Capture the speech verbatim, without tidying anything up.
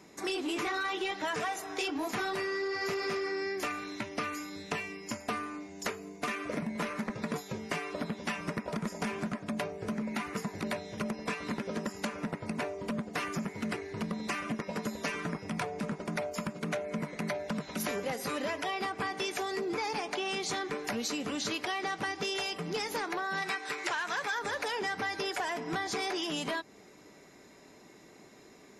विनायक हस्तिमुखम् सुर सुर गणपति सुंदर केशम ऋषि ऋषि गणपति यज्ञ समान भव भव गणपति पद्म शरीरम